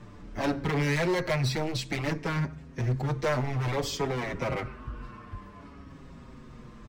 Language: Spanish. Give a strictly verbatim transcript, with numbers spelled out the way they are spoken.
Al promediar la canción, Spinetta ejecuta un veloz solo de guitarra.